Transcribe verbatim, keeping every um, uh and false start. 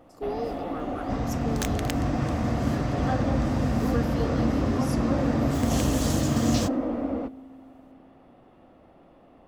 school or we're homeschooling, if we're feeling